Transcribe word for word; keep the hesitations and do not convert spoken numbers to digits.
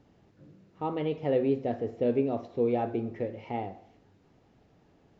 how many calories does a serving of Soya Beancurd have